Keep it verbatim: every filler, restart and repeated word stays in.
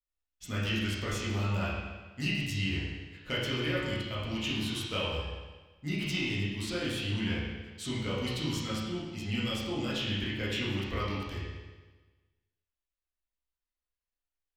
С надеждой спросила она. Нигде. Хотел рявкнуть, а получилось устало. Нигде я не кусаюсь, Юля. Сумка опустилась на стул, из нее на стол начали перекочевывать продукты.